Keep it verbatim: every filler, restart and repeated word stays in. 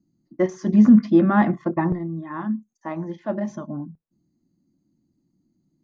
Bis zu diesem Thema im vergangenen Jahr zeigen sich Verbesserungen.